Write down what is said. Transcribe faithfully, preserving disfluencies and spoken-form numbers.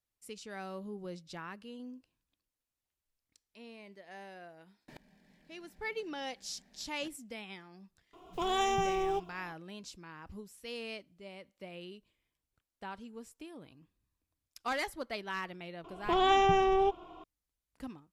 six-year-old who was jogging. And uh, he was pretty much chased down, run down by a lynch mob who said that they thought he was stealing. Or that's what they lied and made up. Because I... Come on.